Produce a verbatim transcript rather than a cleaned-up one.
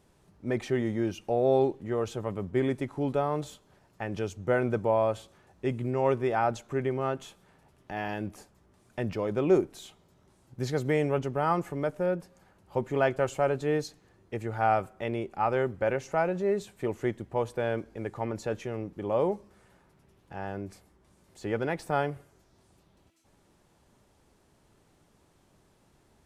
Make sure you use all your survivability cooldowns and just burn the boss, ignore the ads pretty much, and enjoy the loots. This has been Roger Brown from Method. Hope you liked our strategies. If you have any other better strategies, feel free to post them in the comment section below. And see you the next time.